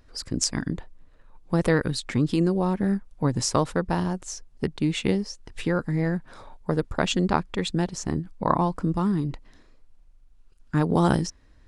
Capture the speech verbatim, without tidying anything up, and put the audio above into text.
was concerned. Whether it was drinking the water, or the sulfur baths, the douches, the pure air, or the Prussian doctor's medicine, or all combined. I was,